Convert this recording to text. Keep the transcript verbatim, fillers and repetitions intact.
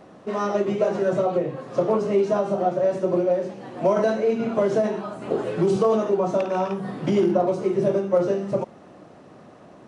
Mga kaibigan, sinasabi, sa Pulse Asia, sa S W S, more than eighty percent gusto na tumasa ng bill, tapos eighty-seven percent sa